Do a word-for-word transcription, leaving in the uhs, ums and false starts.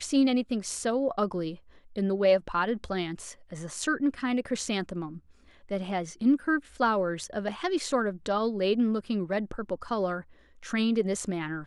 seen anything so ugly in the way of potted plants as a certain kind of chrysanthemum that has incurved flowers of a heavy sort of dull, laden-looking red-purple color trained in this manner.